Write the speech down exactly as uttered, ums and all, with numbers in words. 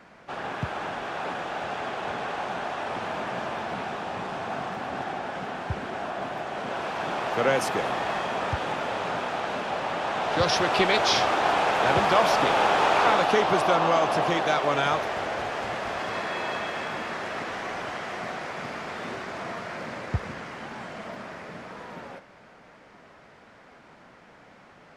Goretzka. Joshua Kimmich. Lewandowski. Well, the keeper's done well to keep that one out.